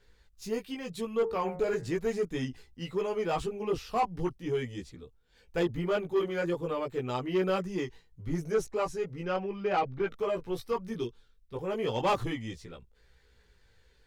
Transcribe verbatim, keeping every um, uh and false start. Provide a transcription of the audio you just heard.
Check ইনের জন্য কাউন্টারে যেতে যেতেই ইকোনমির আসনগুলো সব ভর্তি হয়ে গিয়েছিল, তাই বিমানকর্মীরা যখন আমাকে নামিয়ে না দিয়ে বিজনেস ক্লাসে বিনামূল্যে আপগ্রেড করার প্রস্তাব দিল, তখন আমি অবাক হয়ে গিয়েছিলাম।